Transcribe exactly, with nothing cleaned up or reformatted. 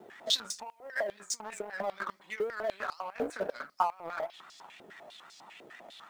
questions for, and as soon as I have on the computer, I'll answer them. All right.